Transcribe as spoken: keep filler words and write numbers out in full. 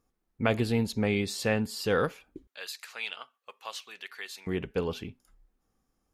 Magazines may use sans serif as cleaner or possibly decreasing readability.